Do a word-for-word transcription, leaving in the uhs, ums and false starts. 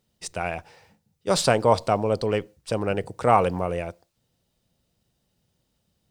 Ja jossain kohtaa mulle tuli semmoinen niin kuin kraalinmalja, että